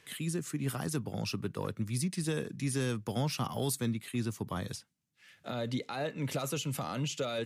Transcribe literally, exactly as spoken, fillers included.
Krise für die Reisebranche bedeuten? Wie sieht diese, diese Branche aus, wenn die Krise vorbei ist? Die alten klassischen Veranstalter